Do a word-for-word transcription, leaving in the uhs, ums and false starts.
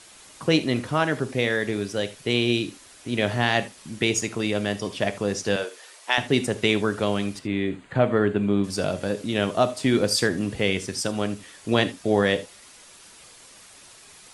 Clayton and Connor prepared, it was like they, you know, had basically a mental checklist of athletes that they were going to cover the moves of, uh, you know, up to a certain pace. If someone went for it,